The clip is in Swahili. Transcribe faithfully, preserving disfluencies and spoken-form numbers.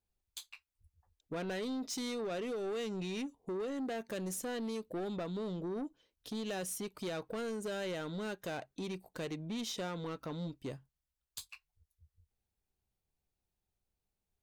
Wananchi walio wengi huenda kanisani kuomba Mungu kila siku ya kwanza ya mwaka ili kukaribisha mwaka mpya.